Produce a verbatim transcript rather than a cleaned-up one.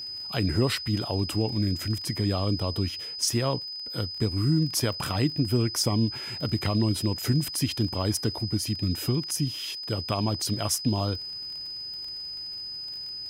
ein Hörspielautor und in den fünfziger Jahren dadurch sehr äh, berühmt, sehr breitenwirksam. Er bekam neunzehnhundertfünfzig den Preis der Gruppe siebenundvierzig, der damals zum ersten Mal